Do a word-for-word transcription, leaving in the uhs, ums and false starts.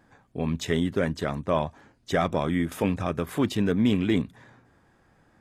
我们前一段讲到贾宝玉奉他的父亲的命令，